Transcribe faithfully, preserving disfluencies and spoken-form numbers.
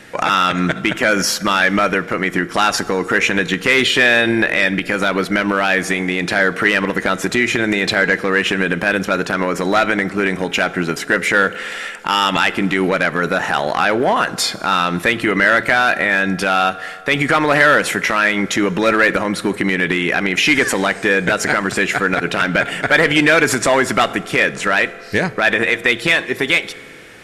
um, because my mother put me through classical Christian education, and because I was memorizing the entire preamble to the Constitution and the entire Declaration of Independence by the time I was eleven, including whole chapters of Scripture, um, I can do whatever the hell I want. Um, thank you, America, and uh, thank you, Kamala Harris, for trying to obliterate the homeschool community. I mean, if she gets elected, that's a conversation for another time. But but have you noticed it's always about the kids, right? Yeah. Right. If they can't, if they can't.